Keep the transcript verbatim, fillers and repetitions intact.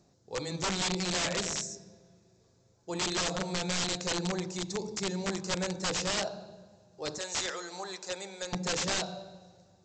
ومن ذل إلى عز. قل اللهم مالك الملك تؤتي الملك من تشاء وتنزع الملك ممن تشاء